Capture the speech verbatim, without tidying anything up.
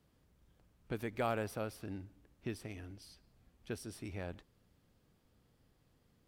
but that God has us in his hands, just as he had